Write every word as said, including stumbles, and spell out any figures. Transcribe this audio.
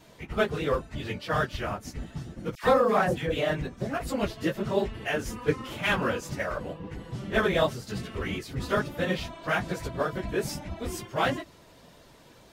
quickly or using charge shots. The power robots near the end, they're not so much difficult as the camera is terrible. Everything else is just degrees. From start to finish, practice to perfect, this was surprising.